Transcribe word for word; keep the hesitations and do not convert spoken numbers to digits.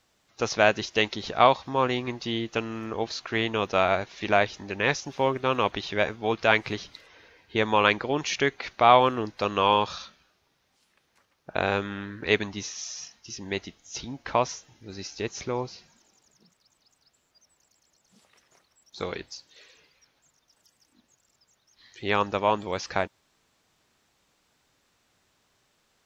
Das werde ich, denke ich, auch mal irgendwie dann offscreen oder vielleicht in der nächsten Folge dann, aber ich wollte eigentlich hier mal ein Grundstück bauen und danach ähm, eben dieses, diesen Medizinkasten. Was ist jetzt los? So, jetzt. Hier an der Wand, wo es kein